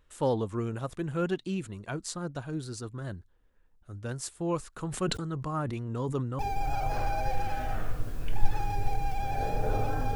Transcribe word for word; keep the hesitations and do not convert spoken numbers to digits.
Fall of ruin hath been heard at evening outside the houses of men, and thenceforth comfort unabiding know them not.